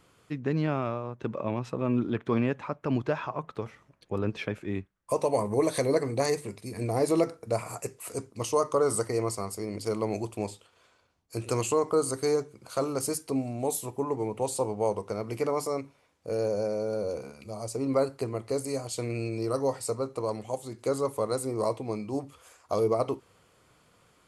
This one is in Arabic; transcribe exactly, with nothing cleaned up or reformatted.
الدنيا تبقى مثلا الالكترونيات حتى متاحة اكتر، ولا انت شايف ايه؟ اه طبعا، بقول لك خلي بالك ان ده هيفرق كتير. انا عايز اقول لك ده ح- مشروع القريه الذكيه مثلا على سبيل المثال اللي هو موجود في مصر. انت مشروع القريه الذكيه خلى سيستم مصر كله بقى متوصل ببعضه. كان قبل كده مثلا آه على سبيل البنك المركزي عشان يراجعوا حسابات تبع محافظه كذا فلازم يبعتوا مندوب او يبعتوا